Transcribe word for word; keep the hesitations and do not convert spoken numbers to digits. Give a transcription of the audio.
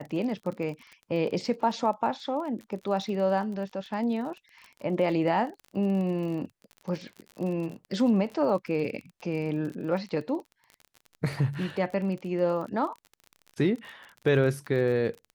tienes, porque eh, ese paso a paso en que tú has ido dando estos años, en realidad, mm, pues mm, es un método que, que lo has hecho tú y te ha permitido, ¿no? Sí, pero es que